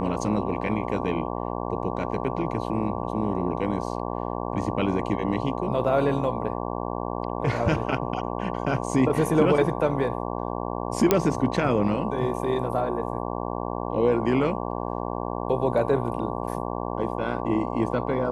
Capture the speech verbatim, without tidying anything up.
a las zonas volcánicas del Popocatépetl, que es, un, es uno de los volcanes principales de aquí de México. Notable el nombre. Notable. Sí. No sé si lo puedo decir también. Sí lo has escuchado, ¿no? Sí, sí, notable. Sí. A ver, dilo. Popocatépetl. Ahí está, y, y está pegado